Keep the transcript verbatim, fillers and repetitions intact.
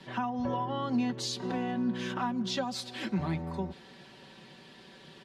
How long it's been, I'm just Michael.